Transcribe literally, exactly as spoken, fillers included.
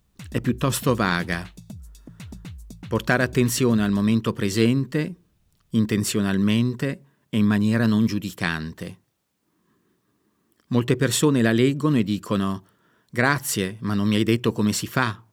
è piuttosto vaga. Portare attenzione al momento presente, intenzionalmente e in maniera non giudicante. Molte persone la leggono e dicono: grazie, ma non mi hai detto come si fa,